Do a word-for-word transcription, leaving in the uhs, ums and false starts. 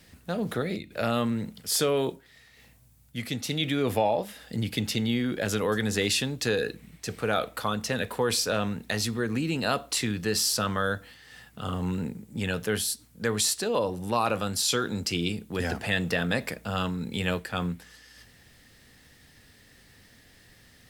Oh, great. Um, so you continue to evolve and you continue as an organization to to put out content. Of course, um, as you were leading up to this summer, um, you know, there's there was still a lot of uncertainty with yeah. the pandemic. Um, you know, come